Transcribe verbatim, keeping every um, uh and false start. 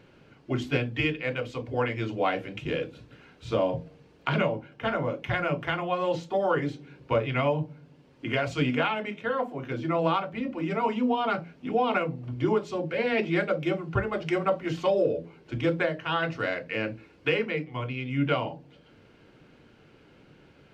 which then did end up supporting his wife and kids. So I know, kind of a kind of kind of one of those stories, but you know, you got so you got to be careful, because you know a lot of people, you know, you wanna you wanna do it so bad, you end up giving pretty much giving up your soul to get that contract, and they make money and you don't.